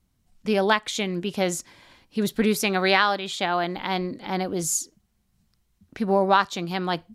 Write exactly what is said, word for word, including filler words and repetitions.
the election because he was producing a reality show and, and, and it was, people were watching him like